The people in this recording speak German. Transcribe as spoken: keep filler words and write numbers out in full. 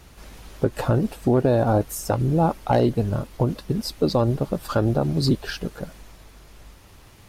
Bekannt wurde er als Sammler eigener und insbesondere fremder Musikstücke.